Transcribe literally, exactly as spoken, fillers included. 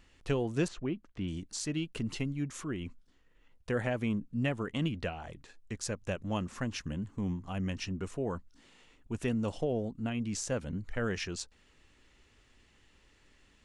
Till this week, the city continued free, there having never any died, except that one Frenchman whom I mentioned before, within the whole ninety-seven parishes.